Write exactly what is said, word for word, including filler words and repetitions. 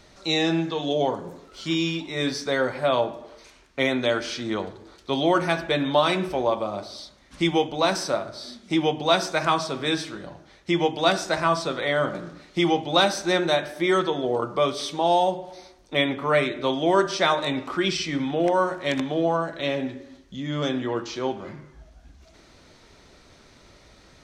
in the Lord. He is their help and their shield. The Lord hath been mindful of us. He will bless us. He will bless the house of Israel. He will bless the house of Aaron. He will bless them that fear the Lord, both small and great. The Lord shall increase you more and more, and you and your children.